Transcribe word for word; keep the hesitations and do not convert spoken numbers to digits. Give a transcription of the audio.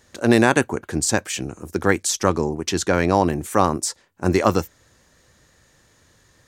an inadequate conception of the great struggle which is going on in France and the other